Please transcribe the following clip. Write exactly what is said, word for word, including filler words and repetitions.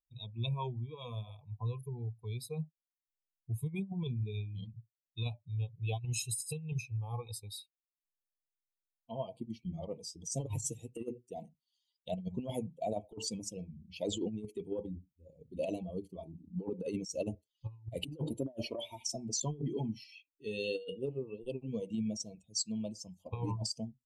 من قبلها وبيبقى محاضرته كويسة. وفي منهم اللي مم. لا م- يعني مش السن مش المعيار الأساسي. اه اكيد مش من المعيار الاساسي، بس انا بحس الحته ديت يعني يعني لما يكون واحد قاعد على الكرسي مثلا مش عايز يقوم يكتب هو بال- بالقلم او يكتب على البورد اي مساله، اه اكيد لو كتبها هيشرحها احسن، بس هو ما بيقومش. آه، غير غير المعيدين مثلا تحس ان هم لسه متخرجين اه اصلا،